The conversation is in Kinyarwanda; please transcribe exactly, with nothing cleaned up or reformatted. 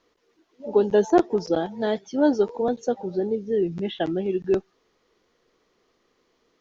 Ngo ndasakuza? Nta kibazo, kuba nsakuza nibyo bimpesha amahirwe yo